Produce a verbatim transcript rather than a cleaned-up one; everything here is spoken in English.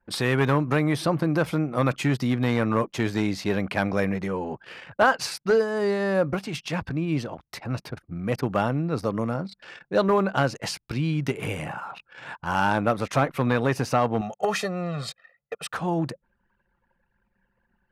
Say we don't bring you something different on a Tuesday evening on Rock Tuesdays here in Camglen Radio. That's the uh, British-Japanese alternative metal band, as they're known as. They're known as Esprit d'Air. And that was a track from their latest album, Oceans. It was called